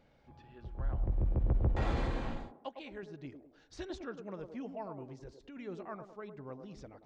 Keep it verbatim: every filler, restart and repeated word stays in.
into his realm. Okay, here's the deal. Sinister is one of the few horror movies that studios aren't afraid to release in October.